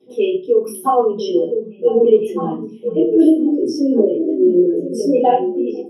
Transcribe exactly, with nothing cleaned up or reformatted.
Kek, yok salçı, öğretmen. Hep böyle bir şeyle, eee, bir şeyler bir